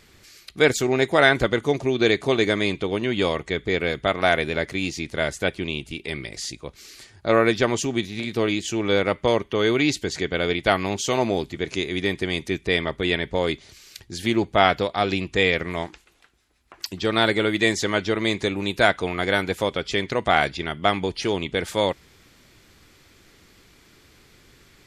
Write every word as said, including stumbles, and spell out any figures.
Verso l'una e quaranta per concludere collegamento con New York per parlare della crisi tra Stati Uniti e Messico. Allora leggiamo subito i titoli sul rapporto Eurispes, che per la verità non sono molti perché evidentemente il tema poi viene poi sviluppato all'interno. Il giornale che lo evidenzia maggiormente è l'Unità con una grande foto a centro pagina, bamboccioni per forza.